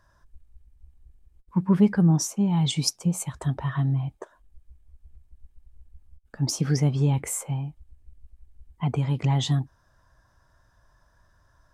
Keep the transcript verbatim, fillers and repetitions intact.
vous pouvez commencer à ajuster certains paramètres, comme si vous aviez accès à des réglages internes.